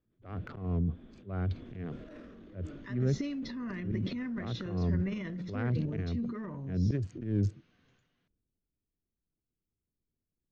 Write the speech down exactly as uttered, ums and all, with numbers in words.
dot com slash amp. That's At the same time, the camera shows her man flirting with two girls. And this is